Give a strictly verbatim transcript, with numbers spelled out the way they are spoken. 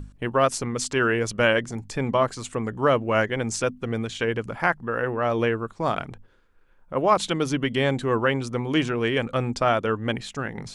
He brought some mysterious bags and tin boxes from the grub wagon and set them in the shade of the hackberry where I lay reclined. I watched him as he began to arrange them leisurely and untie their many strings.